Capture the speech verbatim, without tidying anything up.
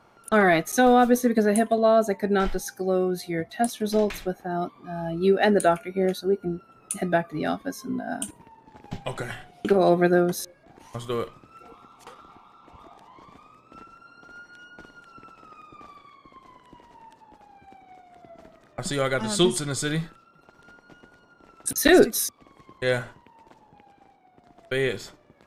Alright, so obviously because of HIPAA laws, I could not disclose your test results without uh, you and the doctor here, so we can head back to the office and uh, okay. go over those. Let's do it. I see y'all got the uh, suits in the city. Suits? Yeah. Beds.